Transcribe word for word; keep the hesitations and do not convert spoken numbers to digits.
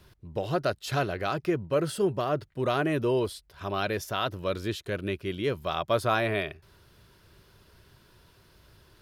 بہت اچھا لگا کہ برسوں بعد پرانے دوست ہمارے ساتھ ورزش کرنے کے لیے واپس آئے ہیں۔